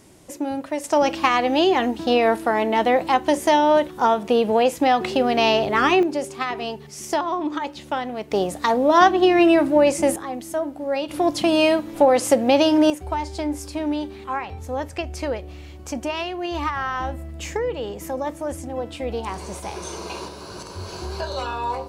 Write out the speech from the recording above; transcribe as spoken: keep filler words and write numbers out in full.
Moon Crystal Academy. I'm here for another episode of the voicemail Q and A, and I'm just having so much fun with these. I love hearing your voices. I'm so grateful to you for submitting these questions to me. All right, so let's get to it. Today we have Trudy, so let's listen to what Trudy has to say. Hello.